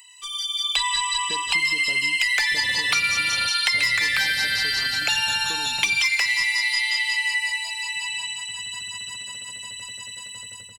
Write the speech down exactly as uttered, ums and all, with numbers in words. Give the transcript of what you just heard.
sept route des Pavés, quatre-vingt-six, quatre cent quatre-vingt-dix à Colombier.